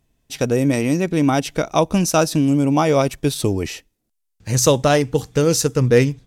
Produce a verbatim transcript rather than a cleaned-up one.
da emergência climática alcançasse um número maior de pessoas. Ressaltar a importância também